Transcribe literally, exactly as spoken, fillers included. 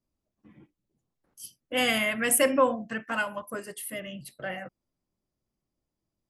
É, vai ser bom preparar uma coisa diferente para ela.